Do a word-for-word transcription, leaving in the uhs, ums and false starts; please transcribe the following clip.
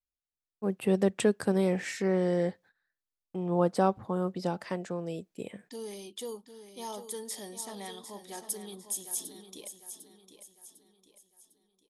我觉得这可能也是，嗯，我交朋友比较看重的一点。对，就要真诚善良，然后比较正面积极一点。